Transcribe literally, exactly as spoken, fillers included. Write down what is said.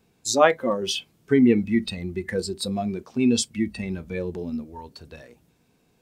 Zycar's premium butane because it's among the cleanest butane available in the world today.